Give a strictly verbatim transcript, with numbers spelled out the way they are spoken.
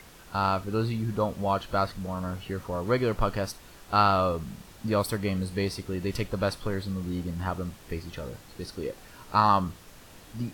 Uh, for those of you who don't watch basketball and are here for our regular podcast, uh, the All-Star Game is basically they take the best players in the league and have them face each other. That's basically it. Um, the